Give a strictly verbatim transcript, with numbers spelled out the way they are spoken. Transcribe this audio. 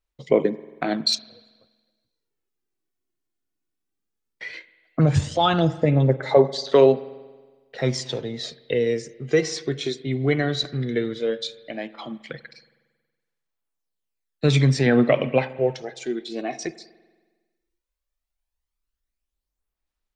Flooding and and the final thing on the coastal case studies is this, which is the winners and losers in a conflict. As you can see here, we've got the Blackwater Estuary, which is in Essex.